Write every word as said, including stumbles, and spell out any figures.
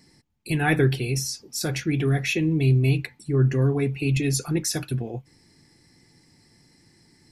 In either case, such redirection may make your doorway pages unacceptable.